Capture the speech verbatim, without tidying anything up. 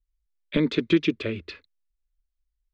interdigitate,